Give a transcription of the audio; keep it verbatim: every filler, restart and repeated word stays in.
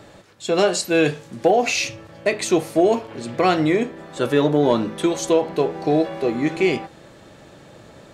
So that's the Bosch X oh four, it's brand new, it's available on toolstock dot co dot U K.